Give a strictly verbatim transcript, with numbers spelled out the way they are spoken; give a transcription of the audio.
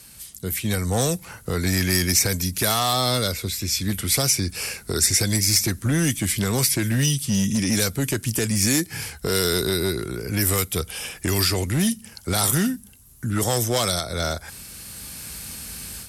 Euh, finalement, euh, les, les, les syndicats, la société civile, tout ça, c'est, euh, c'est ça n'existait plus et que finalement c'était lui qui, il, il a un peu capitalisé euh, les votes. Et aujourd'hui, la rue lui renvoie la, la